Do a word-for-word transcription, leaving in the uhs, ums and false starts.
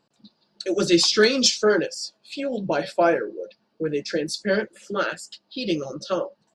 It was a strange furnace, fueled by firewood, with a transparent flask heating on top.